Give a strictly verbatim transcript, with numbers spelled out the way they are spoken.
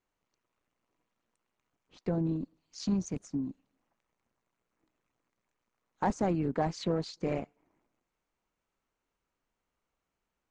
人に親切に。朝夕合唱して